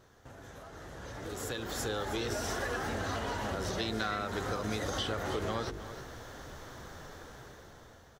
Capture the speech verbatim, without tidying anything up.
סלף סרוויס, אז רינה וכרמית עכשיו קונות.